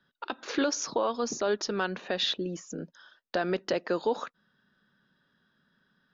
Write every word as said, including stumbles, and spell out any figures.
Abflussrohre sollte man verschließen, damit der Geruch